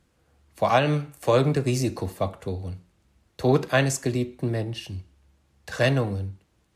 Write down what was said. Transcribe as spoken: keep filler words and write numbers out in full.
Vor allem folgende Risikofaktoren: Tod eines geliebten Menschen, Trennungen,